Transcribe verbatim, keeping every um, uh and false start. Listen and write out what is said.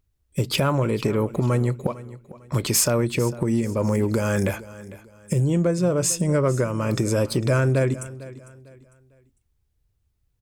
ekyamuleetera okumanyikwa mu kisaawe ky'okuyimba mu Uganda. Ennyimba ze abasinga bagamba nti za kidandali.